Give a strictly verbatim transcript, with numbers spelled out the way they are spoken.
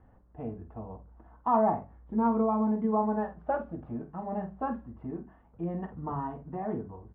pay the toll. All right, so now what do I want to do? I want to substitute. I want to substitute in my variables.